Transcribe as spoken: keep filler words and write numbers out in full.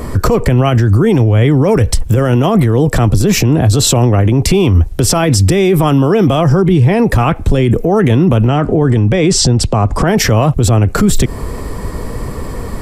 Cook and Roger Greenaway wrote it, their inaugural composition as a songwriting team. Besides Dave on marimba, Herbie Hancock played organ, but not organ bass, since Bob Cranshaw was on acoustic.